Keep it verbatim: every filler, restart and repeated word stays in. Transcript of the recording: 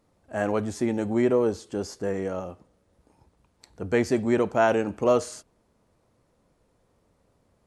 And what you see in the Guido is just a uh, the basic Guido pattern plus